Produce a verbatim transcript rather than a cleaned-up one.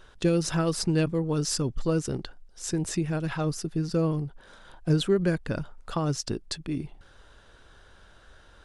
Joe's house never was so pleasant, since he had a house of his own, as Rebecca caused it to be.